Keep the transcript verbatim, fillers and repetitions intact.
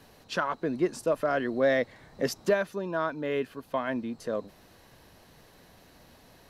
chopping, getting stuff out of your way. It's definitely not made for fine detailed.